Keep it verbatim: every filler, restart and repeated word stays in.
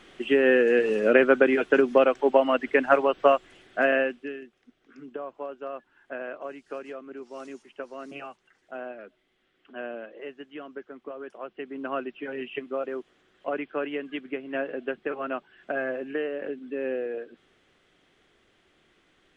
ریوبریا سروک باراک اوباما دکن هر وسا داخوازا آریکاریا مروانی و پشتوانیا ازدیان بکن که اوید عاصبی نهالی چیای شنگاره و آریکاری اندی بگهینه دستوانا